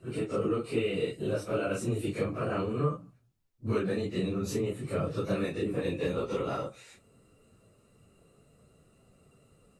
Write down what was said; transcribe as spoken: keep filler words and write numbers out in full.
porque todo lo que las palabras significan para uno, vuelven y tienen un significado totalmente diferente del otro lado.